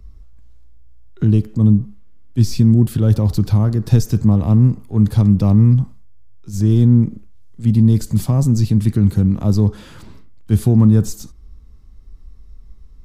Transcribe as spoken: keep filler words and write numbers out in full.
legt man ein bisschen Mut vielleicht auch zutage, testet mal an und kann dann sehen, wie die nächsten Phasen sich entwickeln können. Also bevor man jetzt